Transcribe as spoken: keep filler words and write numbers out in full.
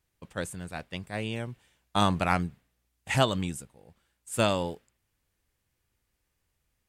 a person as I think I am, um, but I'm hella musical. So